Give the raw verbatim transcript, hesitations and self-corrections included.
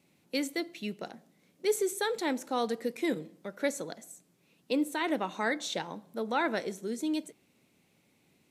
is the pupa. This is sometimes called a cocoon or chrysalis. Inside of a hard shell, the larva is losing its